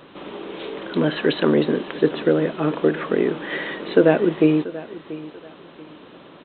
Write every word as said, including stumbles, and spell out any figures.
unless for some reason it's, it's really awkward for you. So that would be, so that would be, so that would be